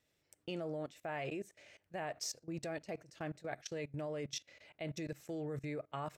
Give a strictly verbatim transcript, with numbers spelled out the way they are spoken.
in a launch phase that we don't take the time to actually acknowledge and do the full review after